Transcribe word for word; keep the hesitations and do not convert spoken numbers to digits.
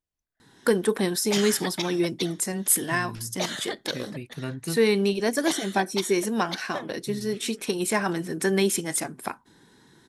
跟你做朋友是因为什么什么原因这样子啦，我是这样觉得的。对，可能这所以你的这个想法其实也是蛮好的，就是去听一下他们真正内心的想法。